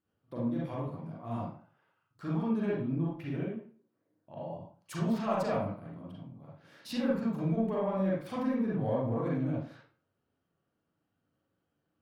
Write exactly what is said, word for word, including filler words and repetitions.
어떤 게 바로 그겁니다. 아, 그분들의 눈높이를 어, 조사하지 않을까, 이건 정부가. 실은 그 공공병원의 선생님들이 뭐라고 했냐면